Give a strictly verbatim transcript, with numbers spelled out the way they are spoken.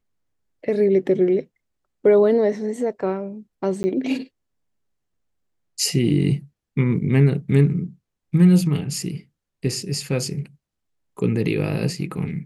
Terrible, terrible. Pero bueno, eso sí se saca fácil. Sí, menos, menos mal, sí. Es, es fácil. Con derivadas y con